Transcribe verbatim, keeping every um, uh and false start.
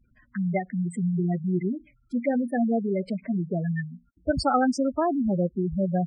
Anda akan bisa membela diri jika misalnya dilecehkan di jalanan. Persoalan serupa dihadapi Heba